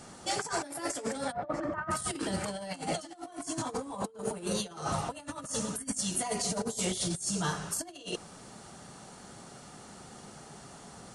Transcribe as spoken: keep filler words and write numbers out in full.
天上的三首歌呢，都是搭序的歌，哎，真的唤起好多好多的回忆哦。我也好奇你自己在求学时期嘛，所以。